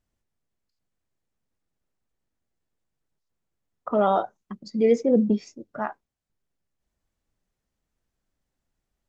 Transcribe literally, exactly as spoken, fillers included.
Kalau aku sendiri sih lebih suka